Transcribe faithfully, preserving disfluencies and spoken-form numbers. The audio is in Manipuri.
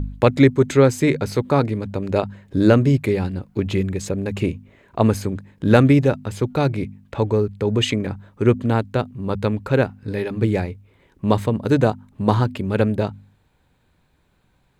ꯄꯇꯂꯤꯄꯨꯇ꯭ꯔ ꯑꯁꯤ ꯑꯁꯣꯀꯥꯒꯤ ꯃꯇꯝꯗ ꯂꯝꯕꯤ ꯀꯌꯥꯅ ꯎꯖꯖꯦꯟꯒ ꯁꯝꯅꯈꯤ ꯑꯃꯁꯨꯡ ꯂꯝꯕꯤꯗ ꯑꯁꯣꯀꯥꯒꯤ ꯊꯧꯒꯜ ꯇꯧꯕꯁꯤꯡꯅ ꯔꯨꯞꯅꯥꯊꯇ ꯃꯇꯝ ꯈꯔ ꯂꯩꯔꯝꯕ ꯌꯥꯏ, ꯃꯐꯝ ꯑꯗꯨꯗ ꯃꯍꯥꯛꯀꯤ ꯃꯔꯝꯗ